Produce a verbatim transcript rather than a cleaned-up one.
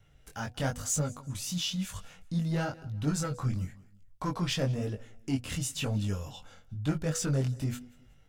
À quatre, cinq ou six chiffres, il y a deux inconnus. Coco Chanel et Christian Dior, deux personnalités